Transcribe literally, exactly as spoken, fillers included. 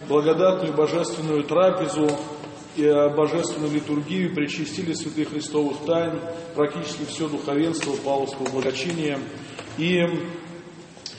Благодатную божественную трапезу и божественную литургию причастили святых христовых тайн, практически все духовенство Павловского благочиния. И